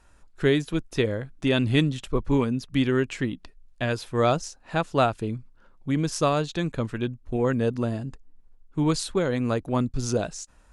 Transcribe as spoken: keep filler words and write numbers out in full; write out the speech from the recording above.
Crazed with terror, the unhinged Papuans beat a retreat. As for us, half laughing, we massaged and comforted poor Ned Land, who was swearing like one possessed.